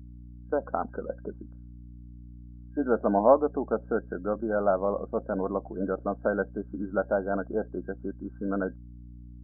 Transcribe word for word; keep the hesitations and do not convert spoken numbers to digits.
Reklám következik. Üdvözlöm a hallgatókat, Szörcsök Gabriellával, az Atenor lakó ingatlan fejlesztési üzletágának értékesítési menedzser